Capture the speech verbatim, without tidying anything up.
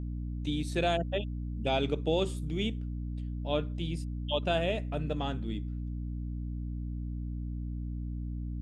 तीसरा है गालगपोस द्वीप और तीस चौथा है अंडमान द्वीप।